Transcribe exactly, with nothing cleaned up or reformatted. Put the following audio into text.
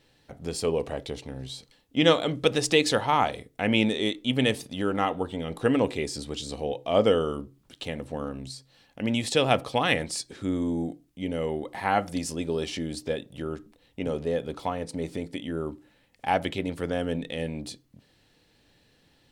the solo practitioners. You know, but the stakes are high. I mean, it, even if you're not working on criminal cases, which is a whole other can of worms, I mean, you still have clients who, you know, have these legal issues that you're, you know, the, the clients may think that you're advocating for them and, and